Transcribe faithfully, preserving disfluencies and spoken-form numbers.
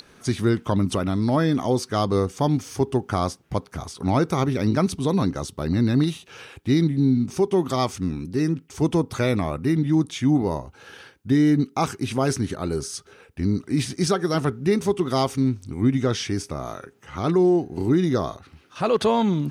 Herzlich willkommen zu einer neuen Ausgabe vom Fotocast Podcast. Und heute habe ich einen ganz besonderen Gast bei mir, nämlich den Fotografen, den Fototrainer, den YouTuber, den, ach, ich weiß nicht alles, den, ich, ich sage jetzt einfach den Fotografen Rüdiger Scheestag. Hallo Rüdiger. Hallo Tom,